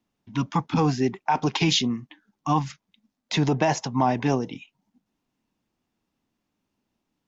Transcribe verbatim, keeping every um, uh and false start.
the proposed application of to the best of my ability.